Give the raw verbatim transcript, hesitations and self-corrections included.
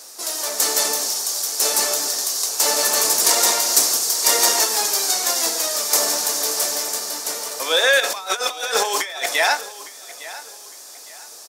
पागल हो गया क्या?